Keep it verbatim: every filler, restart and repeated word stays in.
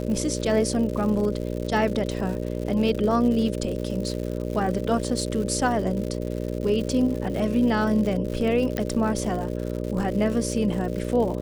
Missus Jellison grumbled, jibed at her, and made long leave-takings, while the daughter stood silent, waiting and every now and then peering at Marcella, who had never seen her before.